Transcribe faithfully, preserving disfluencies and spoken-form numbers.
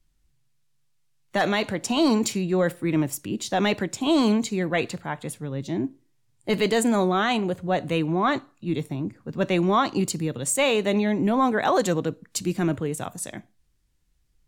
That might pertain to your freedom of speech. That might pertain to your right to practice religion. If it doesn't align with what they want you to think, with what they want you to be able to say, then you're no longer eligible to, to become a police officer.